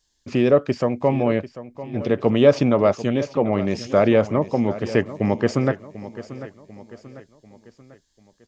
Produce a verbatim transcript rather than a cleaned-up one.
considero que son como, eh, entre comillas, innovaciones como innecesarias, ¿no? Como que se, como que es una, como que es una, como que es una, como que es una, como que es